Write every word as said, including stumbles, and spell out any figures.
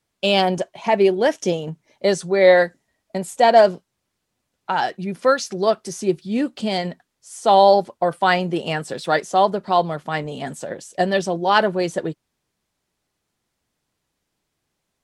And heavy lifting is where instead of uh, you first look to see if you can solve or find the answers, right? Solve the problem or find the answers. And there's a lot of ways that we